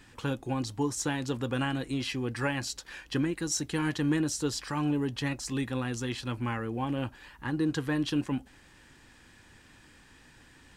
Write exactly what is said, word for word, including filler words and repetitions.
Clerk wants both sides of the banana issue addressed. Jamaica's security minister strongly rejects legalization of marijuana and intervention from